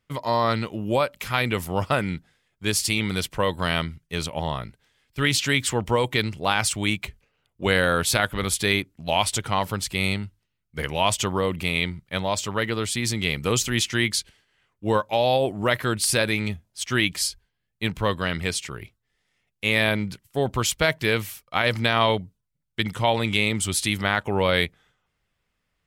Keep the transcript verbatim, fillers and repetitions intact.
on what kind of run this team and this program is on. Three streaks were broken last week where Sacramento State lost a conference game, they lost a road game, and lost a regular season game. Those three streaks were all record-setting streaks in program history. And for perspective, I have now been calling games with Steve McElroy